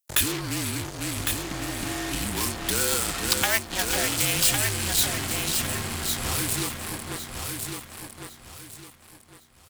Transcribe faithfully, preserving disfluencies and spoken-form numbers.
I've looked, I've looked, I've looked.